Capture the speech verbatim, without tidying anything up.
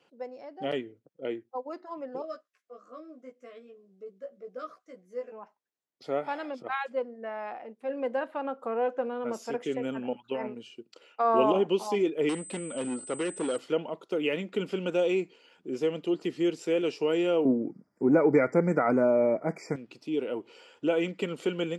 بني آدم أيوه، أيوه. موّتهم اللي هو في غمضة عين بض بضغطة زر واحدة، فأنا صح، من صح. بعد ال الفيلم ده فأنا قررت إن أنا ما حسّيتِ أتفرّجش إن تاني على الموضوع أفلام مش والله آه، آه. بُصّي ال يمكن ال طبيعة الأفلام أكتر يعني يمكن الفيلم ده إيه، زي ما أنتِ قُلتِ فيه رسالة شوية و ولأ وبيعتمد على أكشن كتير أوي، لأ يمكن الفيلم اللي